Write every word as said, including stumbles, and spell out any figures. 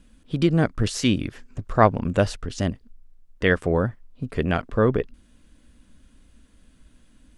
He did not perceive the problem thus presented. Therefore, he could not probe it.